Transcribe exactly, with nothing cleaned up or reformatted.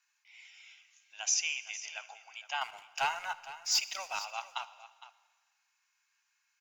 La sede della comunità montana si trovava a